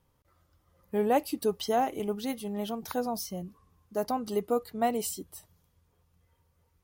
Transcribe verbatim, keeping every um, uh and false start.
Le lac Utopia est l'objet d'une légende très ancienne, datant de l'époque malécite.